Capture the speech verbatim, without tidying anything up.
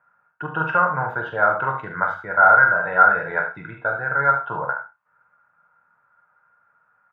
Tutto ciò non fece altro che mascherare la reale reattività del reattore.